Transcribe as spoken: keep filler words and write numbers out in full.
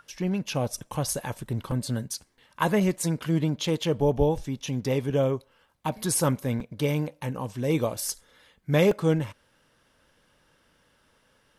streaming charts across the African continent. Other hits including Cheche Bobo featuring Davido, Up to Something, Gang and Of Lagos. Mayakun